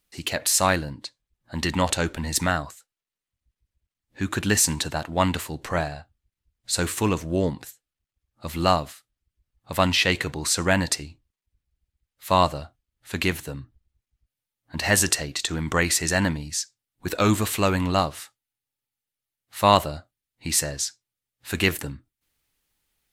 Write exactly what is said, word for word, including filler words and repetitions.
He kept silent and did not open his mouth. Who could listen to that wonderful prayer, so full of warmth, of love, of unshakable serenity? Father, forgive them, and hesitate to embrace his enemies with overflowing love. Father, he says, forgive them.